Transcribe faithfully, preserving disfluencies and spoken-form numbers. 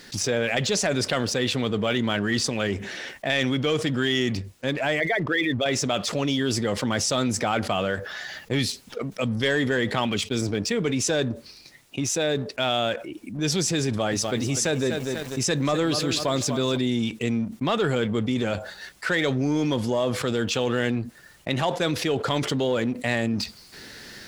So I just had this conversation with a buddy of mine recently, and we both agreed. And I, I got great advice about twenty years ago from my son's godfather, who's a, a very, very accomplished businessman too. But he said, he said, uh, this was his advice, but he said that, he said mother's responsibility in motherhood would be to create a womb of love for their children and help them feel comfortable and, and,